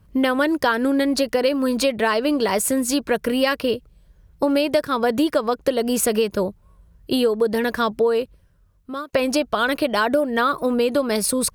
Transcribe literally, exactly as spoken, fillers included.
नवंनि क़ानूननि जे करे मुंहिंजे driving licence जी प्रक्रिया खे उमेद खां वधीक वक़्तु लॻी सघे थो। इहो ॿुधण खां पोइ मां पंहिंजे पाण खे ॾाढो नाउमेदो महसूसु